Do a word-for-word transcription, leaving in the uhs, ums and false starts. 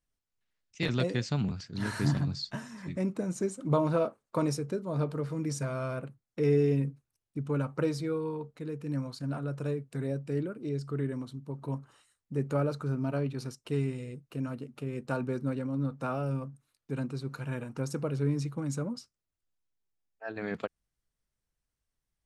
Sí, es lo que Eh, somos, es lo que somos. Sí. Entonces, vamos a, con este test vamos a profundizar eh, tipo el aprecio que le tenemos en la, a la trayectoria de Taylor y descubriremos un poco de todas las cosas maravillosas que, que, no haya- que tal vez no hayamos notado durante su carrera. Entonces, ¿te parece bien si comenzamos? Dale, me parece.